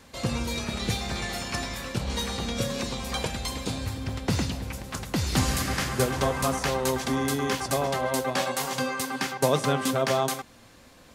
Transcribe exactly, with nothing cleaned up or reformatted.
دل با پسا بیتابم بازم شبم